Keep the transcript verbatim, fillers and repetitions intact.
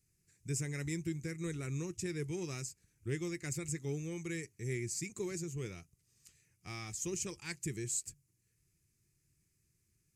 Desangramiento interno en la noche de bodas, luego de casarse con un hombre eh, cinco veces su edad. Uh, social activist